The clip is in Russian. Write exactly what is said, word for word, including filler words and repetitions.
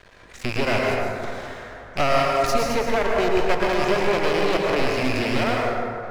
Федерация. А, все те карты, которые заявлены, не произведена.